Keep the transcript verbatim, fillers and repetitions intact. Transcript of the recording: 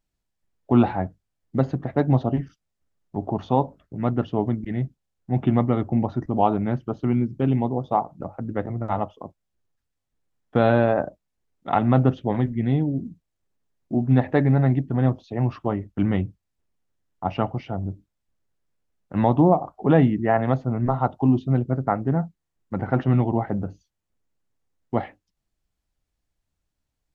كل حاجة. بس بتحتاج مصاريف وكورسات ومادة ب سبعمية جنيه. ممكن المبلغ يكون بسيط لبعض الناس، بس بالنسبة لي الموضوع صعب لو حد بيعتمد على نفسه أكتر. فعلى المادة ب سبعمية جنيه و... وبنحتاج إن أنا نجيب ثمانية وتسعين وشوية في المية عشان أخش هندسة. الموضوع قليل، يعني مثلا المعهد كله السنة اللي فاتت عندنا ما دخلش منه غير واحد بس. واحد.